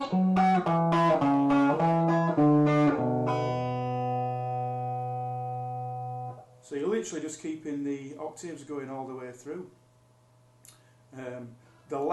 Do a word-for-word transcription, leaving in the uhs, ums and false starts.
So you're literally just keeping the octaves going all the way through. Um, the